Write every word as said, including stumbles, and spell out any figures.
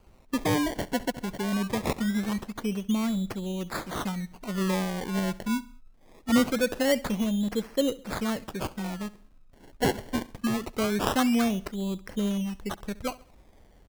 He found it a difficulty in adjusting his attitude of mind towards the son of Lawyer Wilton, and if it occurred to him that if Philip disliked his father, that fact might go some way toward clearing up his triplet,